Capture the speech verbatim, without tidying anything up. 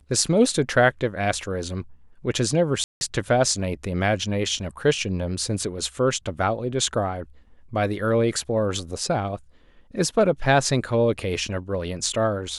This most attractive asterism, which has never ceased to fascinate the imagination of Christendom since it was first devoutly described by the early explorers of the South, is but a passing collocation of brilliant stars.